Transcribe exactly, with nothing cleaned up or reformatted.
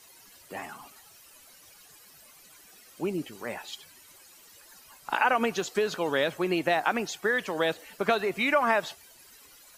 down. We need to rest. I don't mean just physical rest. We need that. I mean spiritual rest. Because if you don't have